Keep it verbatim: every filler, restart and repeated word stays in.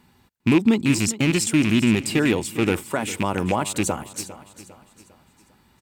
Movement uses industry-leading materials for their fresh modern watch designs.